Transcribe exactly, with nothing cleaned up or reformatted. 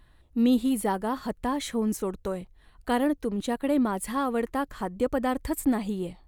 मी ही जागा हताश होऊन सोडतोय, कारण तुमच्याकडे माझा आवडता खाद्यपदार्थच नाहीये.